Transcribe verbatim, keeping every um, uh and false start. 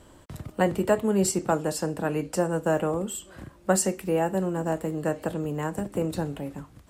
L'entitat municipal descentralitzada d'Aroz va ser creada en una data indeterminada temps enrere.